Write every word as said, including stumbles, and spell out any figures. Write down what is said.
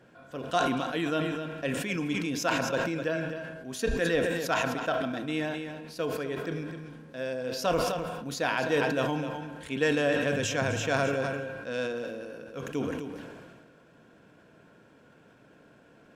في القائمة أيضا ألفين ومئتين صاحب باتيندا وستة آلاف صاحب بطاقة مهنية سوف يتم صرف مساعدات لهم خلال هذا الشهر شهر أكتوبر.